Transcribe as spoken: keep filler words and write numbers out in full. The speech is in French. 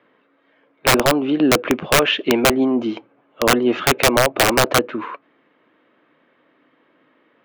La grande ville la plus proche est Malindi, reliée fréquemment par matatu.